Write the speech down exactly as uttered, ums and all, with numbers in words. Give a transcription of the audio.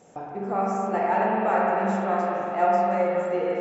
Because like other people are doing structures elsewhere in the state.